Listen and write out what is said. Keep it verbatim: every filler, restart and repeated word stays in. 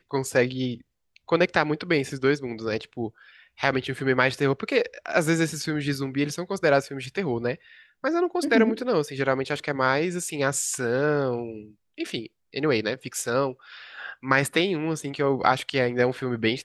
consegue conectar muito bem esses dois mundos, né? Tipo, realmente um filme mais de terror, porque às vezes esses filmes de zumbi, eles são considerados filmes de terror, né? Mas eu não considero Uhum. muito não, assim, geralmente acho que é mais, assim, ação, enfim, anyway, né? Ficção. Mas tem um, assim, que eu acho que ainda é um filme bem